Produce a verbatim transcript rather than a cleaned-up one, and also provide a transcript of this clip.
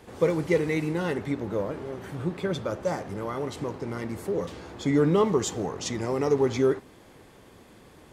but it would get an eighty-nine, and people go, who cares about that? You know, I want to smoke the ninety-four. So you're numbers whores, you know? In other words, you're